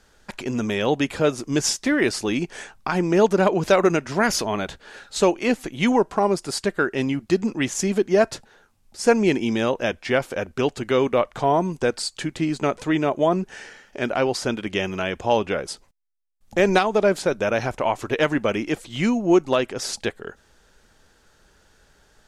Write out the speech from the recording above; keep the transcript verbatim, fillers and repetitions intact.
in the mail because, mysteriously, I mailed it out without an address on it. So if you were promised a sticker and you didn't receive it yet, send me an email at jeff at built to go dot com. That's two T's, not three, not one. And I will send it again, and I apologize. And now that I've said that, I have to offer to everybody, if you would like a sticker,